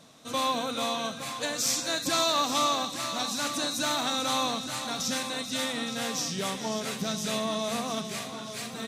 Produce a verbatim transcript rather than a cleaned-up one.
بالا عشق تاها حضرت زهرا نقش نگینش یا مرتضی